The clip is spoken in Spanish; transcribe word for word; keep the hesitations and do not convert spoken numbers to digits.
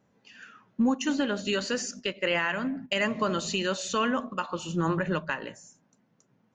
Muchos de los dioses que crearon eran conocidos sólo bajo sus nombres locales.